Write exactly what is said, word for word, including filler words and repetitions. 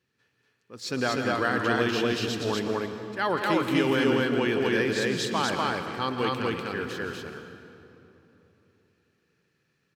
Let's send out congratulations this morning, morning to our K P O M employee of the day, C five, Conway County Care Center.